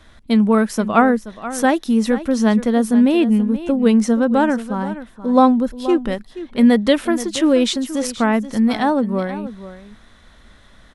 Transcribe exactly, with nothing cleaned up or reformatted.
In works of art, Psyche is represented as a maiden with the wings of a butterfly, along with Cupid, in the different situations described in the allegory.